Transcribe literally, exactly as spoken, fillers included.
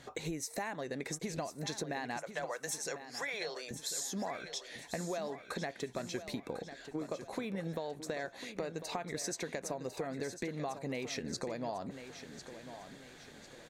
his family then, because he's not just a man out of nowhere. This is a really smart and well-connected bunch of people. We've got the Queen involved there, but at the time your sister gets on the throne, there's been machinations going on.